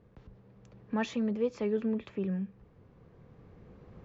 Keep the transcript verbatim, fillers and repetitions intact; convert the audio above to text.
маша и медведь союзмультфильм